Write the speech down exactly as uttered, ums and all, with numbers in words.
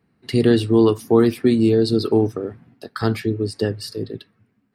When the dictator's rule of forty-three years was over, the country was devastated.